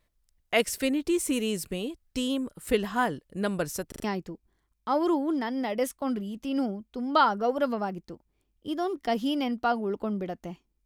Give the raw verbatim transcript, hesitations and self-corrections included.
ಎಕ್ಸ್‌ಫಿನಿಟಿ series May team ಫಿಲ್ಹಾಲ್ number ಸತ್ರह ಆಯ್ತು. ಅವ್ರು ನನ್ ನಡೆಸ್ಕೊಂಡ್ ರೀತಿನೂ ತುಂಬಾ ಅಗೌರವವಾಗಿತ್ತು. ಇದೊಂದ್ ಕಹಿ ನೆನ್ಪಾಗ್ ಉಳ್ಕೊಂಡ್ಬಿಡತ್ತೆ.